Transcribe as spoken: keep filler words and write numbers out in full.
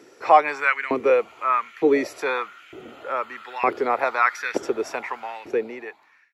cognizant that we don't want the um, police to uh, be blocked and not have access to the Central Mall if they need it.